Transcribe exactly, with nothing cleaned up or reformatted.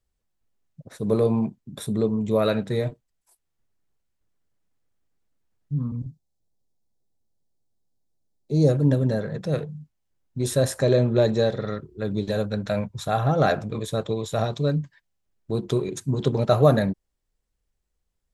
sebelum sebelum jualan itu ya. Hmm. Iya benar-benar itu bisa sekalian belajar lebih dalam tentang usaha lah. Untuk suatu usaha itu kan butuh butuh pengetahuan kan.